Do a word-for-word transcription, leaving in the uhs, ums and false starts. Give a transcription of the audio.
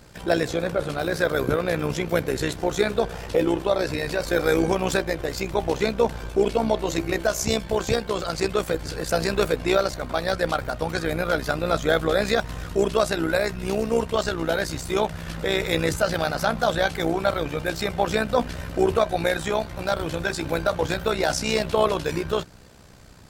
Las lesiones personales se redujeron en un cincuenta y seis por ciento, el hurto a residencias se redujo en un setenta y cinco por ciento, hurto a motocicletas cien por ciento, están siendo, están siendo efectivas las campañas de marcatón que se vienen realizando en la ciudad de Florencia, hurto a celulares, ni un hurto a celular existió eh, en esta Semana Santa, o sea que hubo una reducción del cien por ciento, hurto a comercio una reducción del cincuenta por ciento y así en todos los delitos.